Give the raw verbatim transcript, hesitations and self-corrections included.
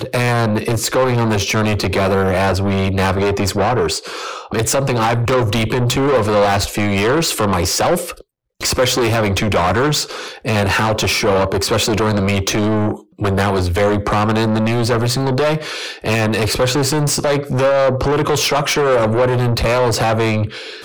And it's going on this journey together as we navigate these waters. It's something I've dove deep into over the last few years for myself, especially having two daughters, and how to show up, especially during the Me Too, when that was very prominent in the news every single day. And especially since like the political structure of what it entails having